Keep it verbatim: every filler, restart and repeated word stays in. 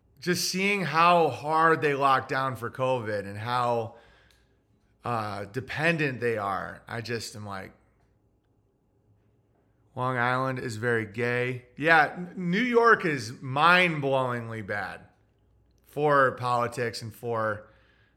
just seeing how hard they locked down for COVID and how uh, dependent they are, I just am like, Long Island is very gay. Yeah, New York is mind-blowingly bad for politics and for